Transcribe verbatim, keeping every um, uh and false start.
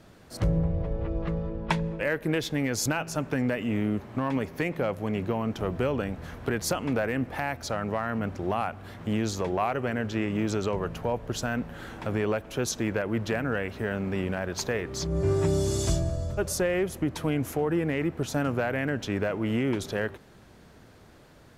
Air conditioning is not something that you normally think of when you go into a building, but it's something that impacts our environment a lot. It uses a lot of energy. It uses over twelve percent of the electricity that we generate here in the United States. It saves between forty and eighty percent of that energy that we use to air